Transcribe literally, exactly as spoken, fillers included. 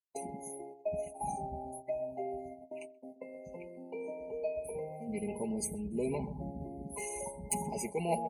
Miren cómo es su emblema. Así como